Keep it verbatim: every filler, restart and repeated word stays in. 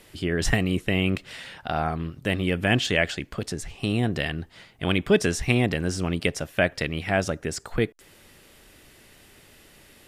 hears anything. Um, then he eventually actually puts his hand in. And when he puts his hand in, this is when he gets affected. And he has like this quick